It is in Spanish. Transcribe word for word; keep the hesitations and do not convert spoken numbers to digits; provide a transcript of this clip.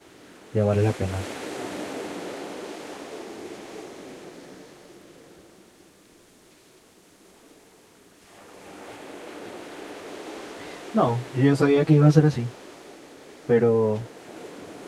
Ya vale la pena. No, yo ya sabía que iba a ser así, pero